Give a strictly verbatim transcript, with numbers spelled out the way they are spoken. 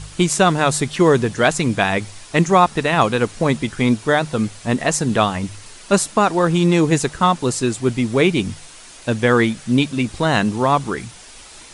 He somehow secured the dressing bag and dropped it out at a point between Grantham and Essendine, a spot where he knew his accomplices would be waiting. A very neatly planned robbery.